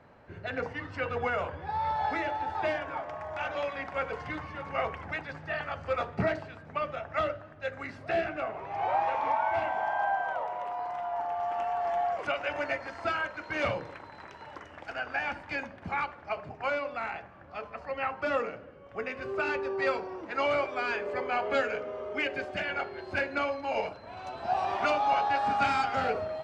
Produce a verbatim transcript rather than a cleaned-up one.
and the future of the world. We have to stand up not only for the future of the world, we have to stand up for the precious Mother Earth that we stand on. That we stand on. So that when they decide to build an Alaskan pop uh, oil line uh, from Alberta, when they decide to build an oil line from Alberta, we have to stand up and say no more. No more. This is our earth.